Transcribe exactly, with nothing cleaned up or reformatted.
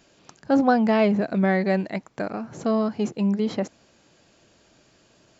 cause one guy is a American actor so his English has